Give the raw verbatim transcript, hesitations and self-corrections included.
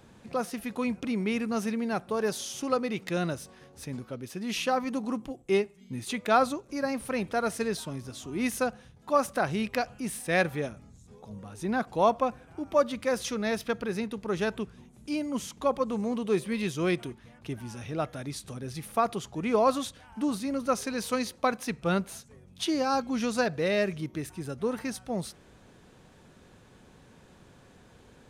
e classificou em primeiro nas eliminatórias sul-americanas, sendo cabeça de chave do grupo E. Neste caso, irá enfrentar as seleções da Suíça, Costa Rica e Sérvia. Com base na Copa, o podcast Unesp apresenta o projeto Hinos Copa do Mundo dois mil e dezoito, que visa relatar histórias e fatos curiosos dos hinos das seleções participantes. Tiago Joseberg, pesquisador responsável